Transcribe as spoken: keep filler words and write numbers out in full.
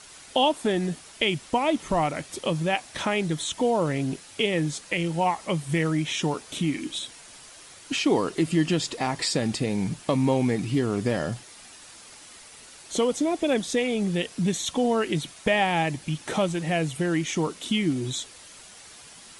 Often, a byproduct of that kind of scoring is a lot of very short cues. Sure, if you're just accenting a moment here or there. So it's not that I'm saying that the score is bad because it has very short cues.